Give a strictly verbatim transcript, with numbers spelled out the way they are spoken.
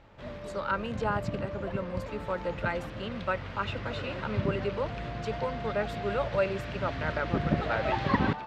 So আমি যা আজকে দেখাবো এগুলো mostly for the dry skin, but পাশাপাশি আমি বলে দেবো যে কোন প্রোডাক্টসগুলো অয়েলি স্কিন আপনারা ব্যবহার করতে পারবেন।